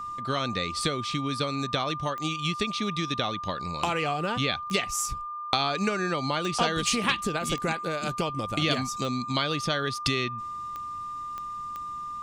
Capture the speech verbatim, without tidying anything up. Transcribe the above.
Grande. So she was on the Dolly Parton. You, you think she would do the Dolly Parton one? Ariana? Yeah. Yes. Uh, no, no, no. Miley Cyrus. Oh, she had to. That's a, grand, uh, a godmother. Yeah. Yes. M Miley Cyrus did